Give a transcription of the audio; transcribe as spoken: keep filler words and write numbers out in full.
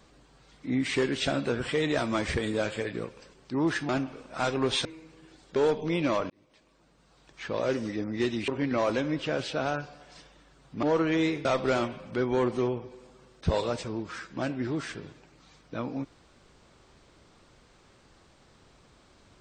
این شعر چند دفعه خیلی هم من شنیدم، خیلی روش من عقل و صبح می نالید. شاعر میگه میگه دیگه مرغی ناله میکرد سحر، مرغی صبرم ببرد و طاقت هوش، من بیهوش شدم. اون